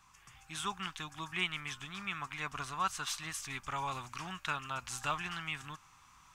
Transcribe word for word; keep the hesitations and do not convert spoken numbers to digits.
Изогнутые углубления между ними могли образоваться вследствие провалов грунта над сдавленными внутренними